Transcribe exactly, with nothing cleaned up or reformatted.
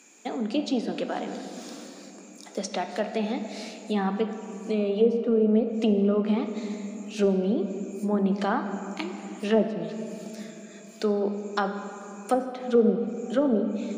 उनकी चीज़ों के बारे में। तो स्टार्ट करते हैं। यहाँ पे ये स्टोरी में तीन लोग हैं, रोमी, मोनिका एंड रजनी। तो अब फर्स्ट रोमी रोमी